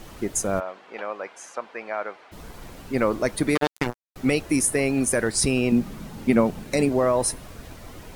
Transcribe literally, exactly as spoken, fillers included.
It's uh, you know, like something out of, you know, like to be able to make these things that are seen, you know, anywhere else